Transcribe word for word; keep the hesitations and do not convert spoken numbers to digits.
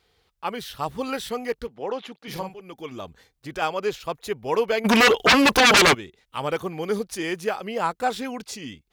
আমি সাফল্যের সঙ্গে একটা বড় চুক্তি সম্পন্ন করলাম, যেটা আমাদের সবচেয়ে বড় ব্যাঙ্কগুলোর অন্যতম বানাবে। আমার এখন মনে হচ্ছে যে আমি আকাশে উড়ছি।